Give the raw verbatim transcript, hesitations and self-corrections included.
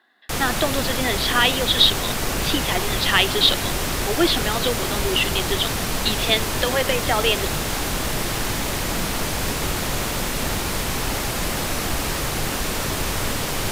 那动作之间的差异又是什么？器材间的差异是什么？我为什么要做活动度训练？这种以前都会被教练